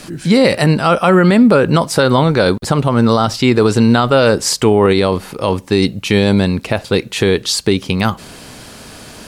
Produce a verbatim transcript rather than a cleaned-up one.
Yeah, and I, I remember not so long ago, sometime in the last year, there was another story of, of the German Catholic Church speaking up.